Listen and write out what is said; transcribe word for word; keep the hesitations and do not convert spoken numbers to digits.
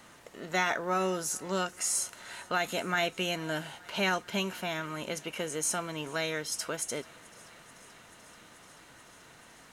that rose looks like it might be in the pale pink family is because there's so many layers twisted.